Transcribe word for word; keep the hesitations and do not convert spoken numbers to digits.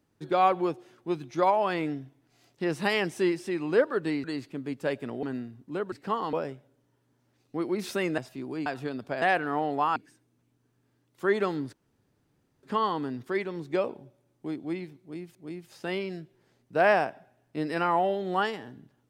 God with withdrawing his hand. See, see, liberties can be taken away and liberties come away. We, we've seen that last few weeks here in the past, that in our own lives. Freedoms come and freedoms go. We, we've we've we've seen that in, in our own land.